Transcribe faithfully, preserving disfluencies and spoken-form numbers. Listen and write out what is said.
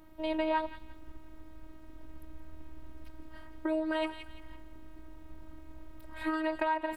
นี่หรือยังรู้ไหมเธอนั้นกลายเป็น